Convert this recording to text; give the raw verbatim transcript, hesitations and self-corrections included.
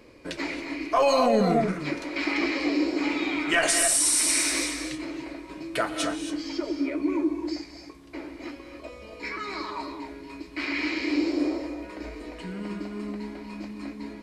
Oh! Yes! Gotcha. Show your moves.